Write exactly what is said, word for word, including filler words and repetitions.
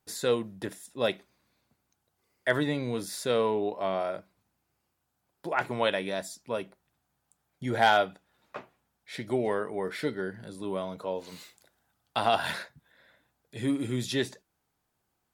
so def- like everything was so uh, black and white, I guess. Like you have Shigor, or Sugar, as Llewellyn calls him, uh, who who's just